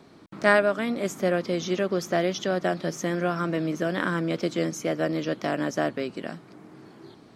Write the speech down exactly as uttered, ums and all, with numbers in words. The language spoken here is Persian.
در واقع این استراتژی را گسترش دادند تا سن را هم به میزان اهمیت جنسیت و نژاد در نظر بگیرند.